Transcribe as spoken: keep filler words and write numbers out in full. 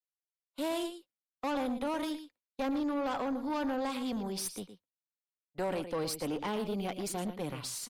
Hei, olen Dori ja minulla on huono lähimuisti. Dori toisteli äidin ja isän perässä.